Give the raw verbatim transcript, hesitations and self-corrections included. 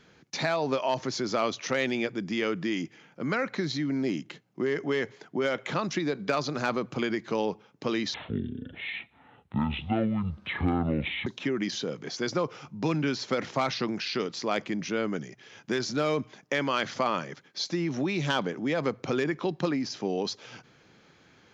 tell the officers I was training at the D O D, America's unique. We're, we're, we're a country that doesn't have a political police. There's no internal security service. There's no Bundesverfassungsschutz like in Germany. There's no M I five. Steve, we have it. We have a political police force